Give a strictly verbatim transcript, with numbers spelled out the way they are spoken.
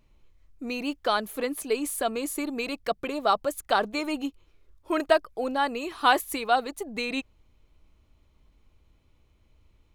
ਮੇਰੀ ਕਾਨਫਰੰਸ ਲਈ ਸਮੇਂ ਸਿਰ ਮੇਰੇ ਕੱਪੜੇ ਵਾਪਸ ਕਰ ਦੇਵੇਗੀ? ਹੁਣ ਤੱਕ ਉਨ੍ਹਾਂ ਨੇ ਹਰ ਸੇਵਾ ਵਿੱਚ ਦੇਰੀ